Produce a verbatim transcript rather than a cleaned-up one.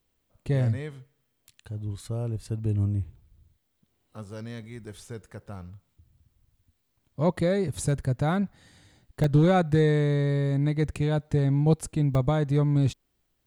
כן. יניב? כדורסל, הפסד בינוני. אז אני אגיד הפסד קטן. אוקיי, הפסד קטן. כדוריד נגד קריית מוצקין בבית, יום